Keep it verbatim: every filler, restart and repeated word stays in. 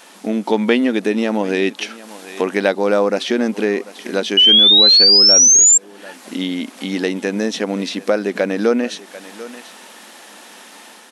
un convenio que teníamos de hecho, porque la colaboración entre la Asociación Uruguaya de Volantes y, y la Intendencia Municipal de Canelones